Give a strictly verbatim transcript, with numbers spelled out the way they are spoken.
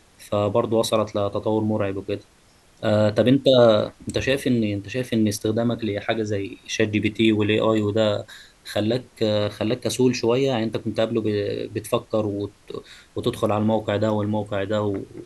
فبرضه وصلت لتطور مرعب وكده. آه طب انت انت شايف ان انت شايف ان استخدامك لحاجه زي شات جي بي تي والاي اي وده خلاك آه، خلاك كسول شويه؟ يعني انت كنت قبله ب- بتفكر وت... وتدخل على الموقع ده والموقع ده